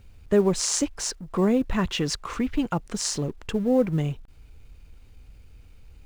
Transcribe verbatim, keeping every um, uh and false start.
There were six grey patches creeping up the slope toward me.